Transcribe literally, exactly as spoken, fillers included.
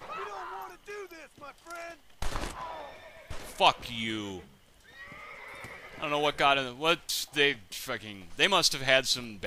You don't want to do this, my friend. Fuck you. I don't know what got in. What they fucking. They must have had some